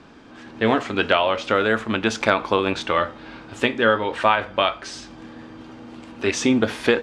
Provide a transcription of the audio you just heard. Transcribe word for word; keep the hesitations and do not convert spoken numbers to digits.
They weren't from the dollar store, they were from a discount clothing store. I think they were about five bucks. They seemed to fit